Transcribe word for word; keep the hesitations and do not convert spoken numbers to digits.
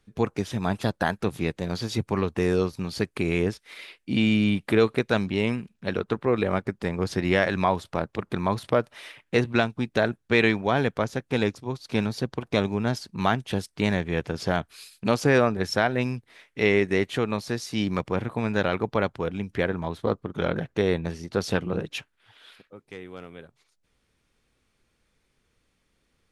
porque se mancha tanto, fíjate, no sé si es por los dedos, no sé qué es. Y creo que también el otro problema que tengo sería el mousepad, porque el mousepad es blanco y tal, pero igual le pasa que el Xbox, que no sé por qué algunas manchas tiene, fíjate, o sea, no sé de dónde salen. Eh, de hecho, no sé si me puedes recomendar algo para poder limpiar el mousepad, porque la verdad es que necesito hacerlo, de hecho. Ok, bueno, mira.